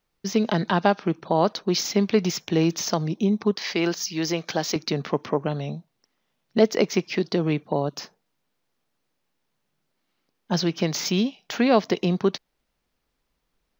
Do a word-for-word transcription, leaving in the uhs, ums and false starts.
using an ABAP report which simply displayed some input fields using classic DynPro programming. Let's execute the report. As we can see, three of the input